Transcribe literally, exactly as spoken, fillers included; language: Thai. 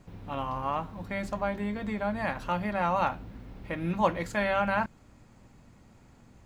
อ๋อเหรอโอเคสบายดีก็ดีแล้วเนี่ยคราวที่แล้วอ่ะเห็นผลเอ็กซเรย์แล้วนะ